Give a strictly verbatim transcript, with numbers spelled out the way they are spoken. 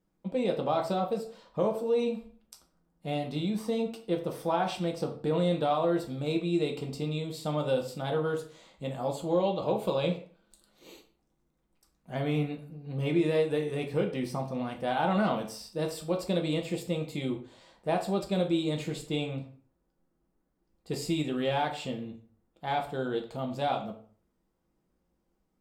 at the box office, hopefully. And do you think if The Flash makes a billion dollars, maybe they continue some of the Snyderverse in Elseworld? Hopefully. I mean, maybe they, they, they could do something like that. I don't know. It's that's what's going to be interesting to that's what's going to be interesting to see the reaction after it comes out.